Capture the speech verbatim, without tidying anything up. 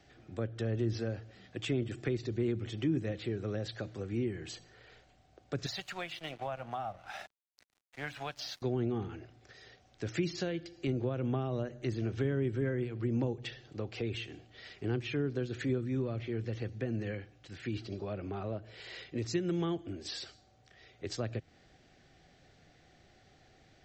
But uh, it is a, a change of pace to be able to do that here the last couple of years. But the situation in Guatemala, here's what's going on. The feast site in Guatemala is in a very, very remote location. And I'm sure there's a few of you out here that have been there to the feast in Guatemala. And it's in the mountains. It's like a